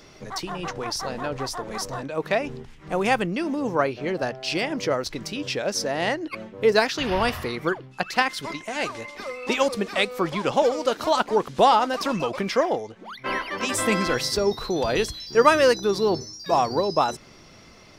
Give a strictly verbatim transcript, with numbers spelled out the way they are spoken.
The Teenage Wasteland, no, just the Wasteland, okay. And we have a new move right here that Jam Jars can teach us, and it's actually one of my favorite attacks with the egg. The ultimate egg for you to hold, a clockwork bomb that's remote controlled. These things are so cool. I just, they remind me of like those little uh, robots.